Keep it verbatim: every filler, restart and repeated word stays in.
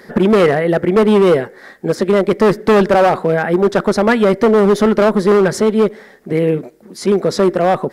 Primera, la primera idea. No se crean que esto es todo el trabajo, hay muchas cosas más y esto no es un solo trabajo, sino una serie de cinco o seis trabajos.